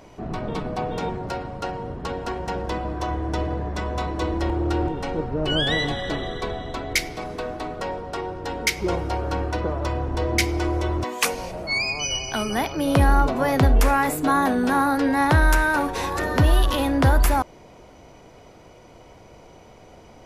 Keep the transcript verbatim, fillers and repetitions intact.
Oh, let me up with a bright smile on now.